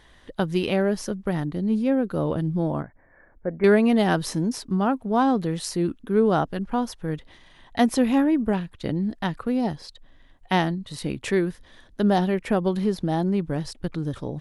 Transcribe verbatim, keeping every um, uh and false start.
of the heiress of Brandon a year ago and more, but during an absence Mark Wylder's suit grew up and prospered, and Sir Harry Bracton acquiesced, and, to say truth, the matter troubled his manly breast but little.